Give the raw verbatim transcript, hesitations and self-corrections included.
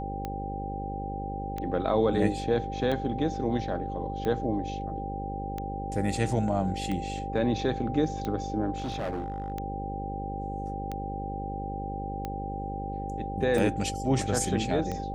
يبقى الاول ايه؟ ماشي. شاف شاف الجسر ومشي عليه، خلاص شافه ومشي عليه. تاني شافه وما مشيش. تاني شاف الجسر بس ما مشيش عليه. التالت التالت ما شافوش بس شافش مشي عليه. الجسر